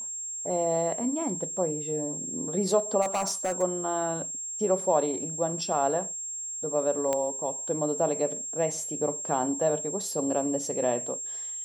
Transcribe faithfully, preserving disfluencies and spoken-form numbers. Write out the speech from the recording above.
E, e niente, poi risotto la pasta con... tiro fuori il guanciale dopo averlo cotto in modo tale che resti croccante, perché questo è un grande segreto.